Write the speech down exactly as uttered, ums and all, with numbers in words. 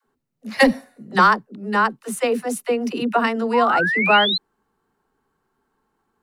not not the safest thing to eat behind the wheel. I Q bar